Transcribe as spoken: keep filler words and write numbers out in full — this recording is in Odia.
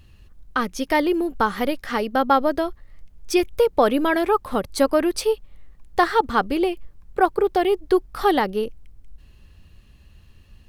ଆଜିକାଲି ମୁଁ ବାହାରେ ଖାଇବା ବାବଦ ଯେତେ ପରିମାଣର ଖର୍ଚ୍ଚ କରୁଛି, ତାହା ଭାବିଲେ ପ୍ରକୃତରେ ଦୁଃଖ ଲାଗେ।